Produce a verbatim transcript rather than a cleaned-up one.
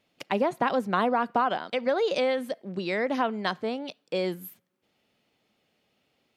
I guess that was my rock bottom. It really is weird how nothing is